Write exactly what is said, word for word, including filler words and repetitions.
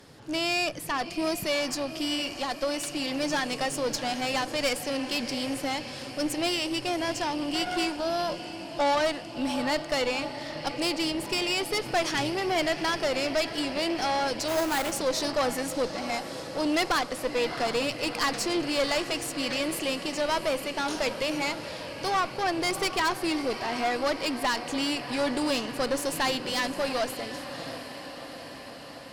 अपने साथियों से जो कि या तो इस फील्ड में जाने का सोच रहे हैं या फिर ऐसे उनके ड्रीम्स हैं, उनसे मैं यही कहना चाहूँगी कि वो और मेहनत करें अपने ड्रीम्स के लिए। सिर्फ पढ़ाई में मेहनत ना करें बट इवन जो हमारे सोशल कॉजेज़ होते हैं उनमें पार्टिसिपेट करें। एक एक्चुअल रियल लाइफ एक्सपीरियंस लें कि जब आप ऐसे काम करते हैं तो आपको अंदर से क्या फील होता है, what exactly you are doing for the society and for yourself.